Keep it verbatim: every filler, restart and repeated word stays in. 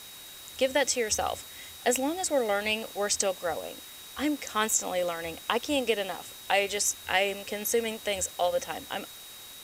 Give that to yourself. As long as we're learning, we're still growing. I'm constantly learning. I can't get enough. I just, I'm consuming things all the time. I'm